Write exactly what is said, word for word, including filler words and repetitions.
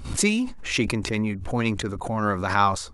"See," she continued, pointing to the corner of the house.